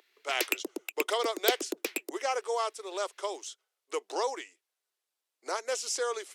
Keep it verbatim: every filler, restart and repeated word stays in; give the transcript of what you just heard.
the Packers. But coming up next, we got to go out to the left coast. The Brody, not necessarily